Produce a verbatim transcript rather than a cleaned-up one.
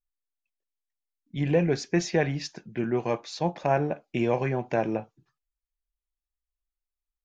Il est le spécialiste de l'Europe centrale et orientale.